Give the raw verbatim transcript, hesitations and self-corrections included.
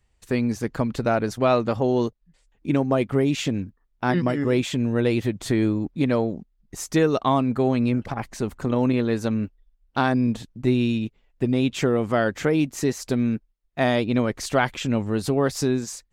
things that come to that as well. The whole, you know, migration and mm-hmm. migration related to, you know, still ongoing impacts of colonialism and the the nature of our trade system, uh, you know, extraction of resources,